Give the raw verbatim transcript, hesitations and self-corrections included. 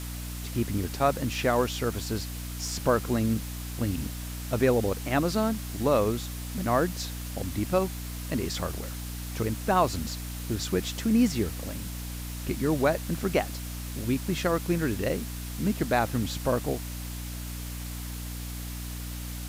to keeping your tub and shower surfaces sparkling clean. Available at Amazon, Lowe's, Menards, Home Depot, and Ace Hardware. Join thousands who've switched to an easier clean. Get your wet and forget weekly shower cleaner today and make your bathroom sparkle